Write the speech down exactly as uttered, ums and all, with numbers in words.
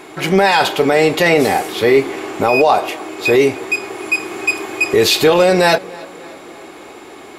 Mass to maintain that, see? Now watch, see? It's still in that